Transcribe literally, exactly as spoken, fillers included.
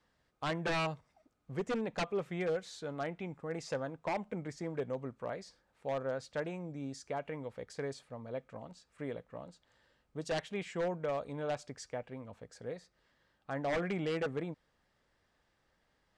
And uh, within a couple of years, uh, nineteen twenty-seven, Compton received a Nobel Prize for uh, studying the scattering of X-rays from electrons, free electrons, which actually showed uh, inelastic scattering of X-rays, and already laid a very